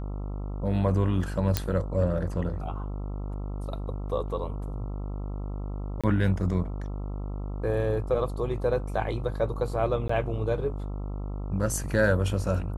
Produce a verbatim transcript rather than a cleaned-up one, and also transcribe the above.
هم دول خمس فرق آه، إيطالية. صح. صح، كنت اتلانتا. قول لي أنت دورك. آه، تعرف تقولي تلات لعيبة خدوا كأس عالم لاعب ومدرب؟ بس كده يا باشا، سهلة.